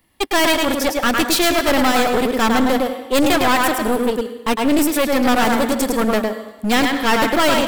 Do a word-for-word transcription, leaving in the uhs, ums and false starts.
കുറിച്ച് അധിക്ഷേപകരമായ ഒരു കമന്റ് എന്റെ വാട്സ്ആപ്പ് ഗ്രൂപ്പിൽ അഡ്മിനിസ്ട്രേറ്റർമാർ അനുവദിച്ചതുകൊണ്ട് ഞാൻ കടുപ്പായിരിക്കും.